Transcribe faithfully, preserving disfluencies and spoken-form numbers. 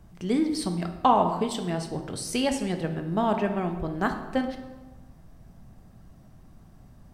ett liv som jag avskyr, som jag har svårt att se, som jag drömmer mardrömmar om på natten.